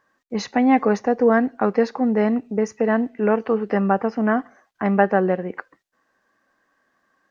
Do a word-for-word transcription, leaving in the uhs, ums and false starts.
Espainiako estatuan hauteskundeen bezperan lortu zuten batasuna hainbat alderdik.